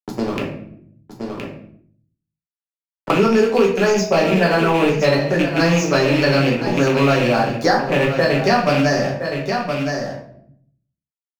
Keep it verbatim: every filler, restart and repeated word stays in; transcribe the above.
मतलब मेरे को इतना इंस्पायरिंग लगा ना, वो कैरेक्टर इतना इंस्पायरिंग लगा मेरे को, मैं बोला यार क्या कैरेक्टर है, क्या बंदा है, क्या बंदा है।